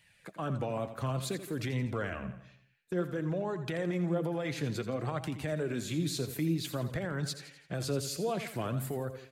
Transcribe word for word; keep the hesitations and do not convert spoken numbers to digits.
I'm Bob Kopsick for Jane Brown. There have been more damning revelations about Hockey Canada's use of fees from parents as a slush fund for